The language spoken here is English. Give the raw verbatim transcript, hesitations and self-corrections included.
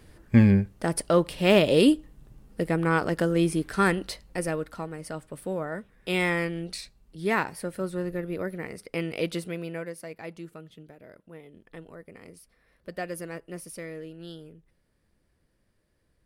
Mm-hmm. That's okay. Like, I'm not like a lazy cunt, as I would call myself before. And yeah, so it feels really good to be organized. And it just made me notice, like, I do function better when I'm organized. But that doesn't necessarily mean